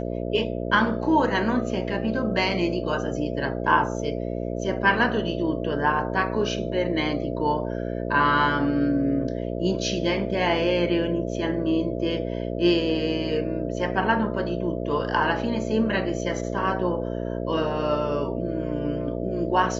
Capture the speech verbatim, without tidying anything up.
e ancora non si è capito bene di cosa si trattasse. Si è parlato di tutto, da attacco cibernetico a um, incidente aereo inizialmente, e si è parlato un po' di tutto. Alla fine sembra che sia stato uh, un, un guasto